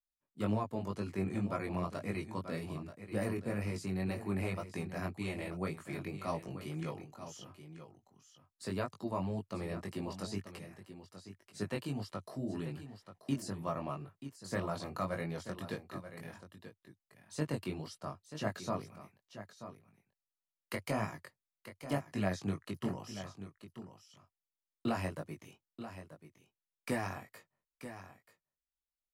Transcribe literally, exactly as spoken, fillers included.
ja mua pompoteltiin ympäri maata eri koteihin ja eri perheisiin ennen kuin heivattiin tähän pieneen Wakefieldin kaupunkiin joulukuussa. Se jatkuva muuttaminen teki musta sitkeä. Se teki musta coolin, itsevarman, sellaisen kaverin, josta tytöt tykkää. Se teki musta Jack Sullivanin. Käkääk, jättiläisnyrkki tulossa. Läheltä piti. Kääk, kääk.